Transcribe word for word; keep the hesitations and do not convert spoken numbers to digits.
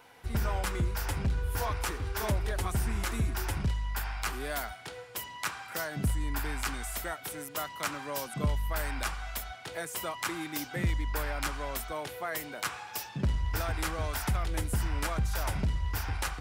You know me, fuck it, go get my C D. Yeah, crime scene business, Scraps is back on the roads, go find her. Esther Bealey, baby boy on the roads, go find her. Bloody roads coming soon, watch out.